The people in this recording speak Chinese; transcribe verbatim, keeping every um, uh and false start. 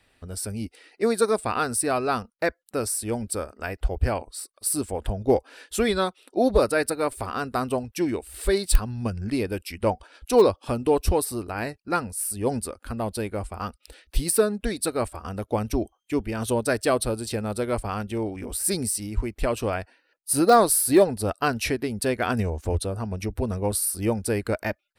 我们的生意，因为这个法案是要让 App 的使用者来投票是否通过，所以呢 Uber 在这个法案当中就有非常猛烈的举动，做了很多措施来让使用者看到这个法案，提升对这个法案的关注。就比方说在叫车之前呢，这个法案就有信息会跳出来，直到使用者按确定这个按钮，否则他们就不能够使用这个 App。